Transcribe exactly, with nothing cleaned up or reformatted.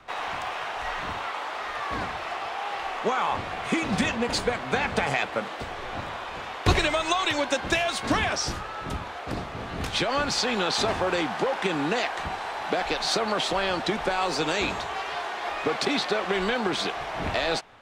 Wow, he didn't expect that to happen. Look at him unloading with the Thesz press. John Cena suffered a broken neck back at SummerSlam two thousand eight. Batista remembers it as